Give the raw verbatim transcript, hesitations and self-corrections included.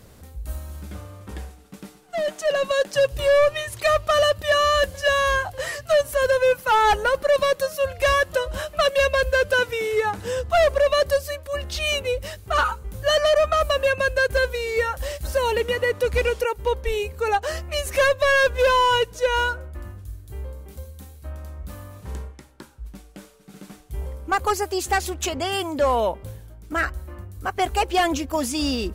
Non ce la faccio più, mi scappa la pioggia! Non so dove farla, ho provato sul gatto, ma mi ha mandata via! Poi ho provato sui pulcini, ma la loro mamma mi ha mandata via! Sole mi ha detto che ero troppo piccola, mi scappa la pioggia! Ma cosa ti sta succedendo? Ma, ma perché piangi così?